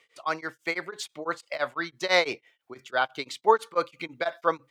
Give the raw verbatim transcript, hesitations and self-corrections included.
on your favorite sports every day. With DraftKings Sportsbook, you can bet from